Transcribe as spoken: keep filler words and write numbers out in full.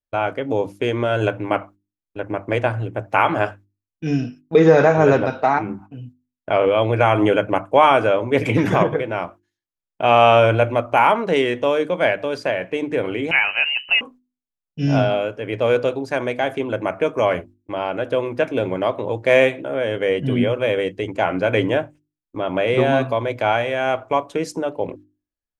Là cái bộ phim ờ, Lật Mặt. Lật Mặt mấy ta? Lật Mặt tám hả? Ừ, bây giờ đang là Lật lần Mặt. bật Ừ. tám. Ừ. Ờ, ông ấy ra nhiều Lật Mặt quá giờ không biết cái nào với cái nào. Ờ, Lật Mặt tám thì tôi có vẻ tôi sẽ tin tưởng Lý Hàn. Ừ. Ờ, tại vì tôi tôi cũng xem mấy cái phim Lật Mặt trước rồi, mà nói chung chất lượng của nó cũng ok. Nó về, về chủ Ừ. yếu về về tình cảm gia đình nhá, mà mấy Đúng ờ, rồi. có mấy cái ờ, plot twist nó cũng